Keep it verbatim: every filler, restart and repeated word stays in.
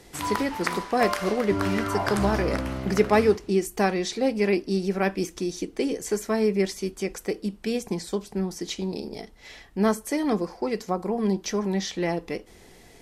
лет выступает в роли певицы кабаре, где поет и старые шлягеры, и европейские хиты со своей версией текста, и песни собственного сочинения. На сцену выходит в огромной черной шляпе